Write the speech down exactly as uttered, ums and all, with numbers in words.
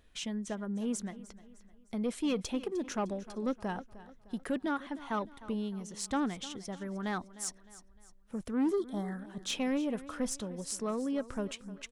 of amazement, and if he had taken the trouble to look up, he could not have helped being as astonished as everyone else. For through the air a chariot of crystal was slowly approaching